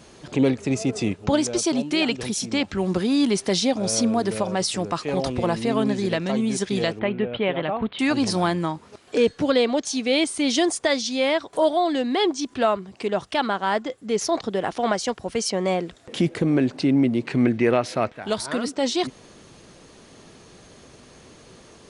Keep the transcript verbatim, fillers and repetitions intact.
Pour les spécialités électricité et plomberie, les stagiaires ont six mois de formation. Par contre, pour la ferronnerie, la menuiserie, la taille de pierre et la couture, ils ont un an. Et pour les motiver, ces jeunes stagiaires auront le même diplôme que leurs camarades des centres de la formation professionnelle. Lorsque le stagiaire